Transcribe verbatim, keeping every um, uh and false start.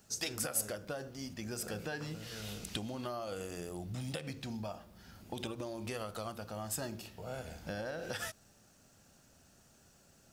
Texas Katadi, Texas Katadi, tout le monde au Bunda Bitumba, au Toloban en guerre à quarante à quarante-cinq. Ouais.